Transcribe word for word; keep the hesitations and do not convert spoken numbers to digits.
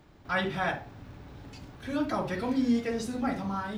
iPad เครื่องเก่าแกก็มีแกจะซื้อใหม่ทำไม